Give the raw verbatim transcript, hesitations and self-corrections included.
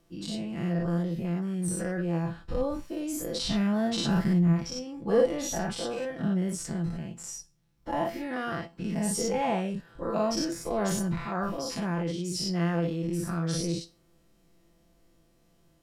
Teaching and one family in Serbia both face the challenge of connecting with their stepchildren amidst complaints. But fear not, because today we're going to explore some powerful strategies to navigate these conversations.